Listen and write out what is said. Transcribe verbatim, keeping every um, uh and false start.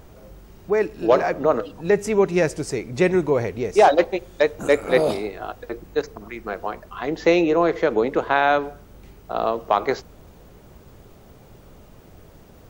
Well, what, I, no, no, no. let's see what he has to say. General, go ahead. Yes. Yeah, let me let let, let me uh, let me just complete my point. I'm saying, you know, if you are going to have uh, Pakistan